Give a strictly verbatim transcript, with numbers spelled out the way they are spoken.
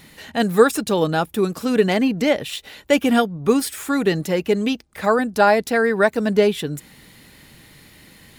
And versatile enough to include in any dish, they can help boost fruit intake and meet current dietary recommendations.